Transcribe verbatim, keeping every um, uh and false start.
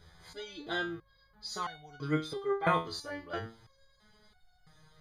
The um, cyanwood and the rootstock are about the same length.